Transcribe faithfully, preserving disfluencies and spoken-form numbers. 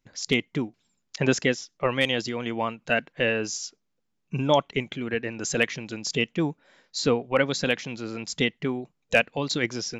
state two. In this case, Armenia is the only one that is not included in the selections in state two. So whatever selections is in state two, that also exists in